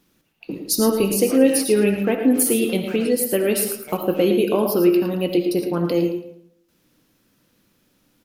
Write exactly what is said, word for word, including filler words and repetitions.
Smoking cigarettes during pregnancy increases the risk of the baby also becoming addicted one day.